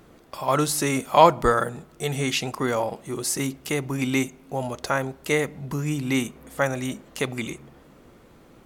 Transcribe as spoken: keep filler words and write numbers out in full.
How to say outburn in Haitian Creole? You will say que brûler. One more time, que brûler. Finally, que brûler.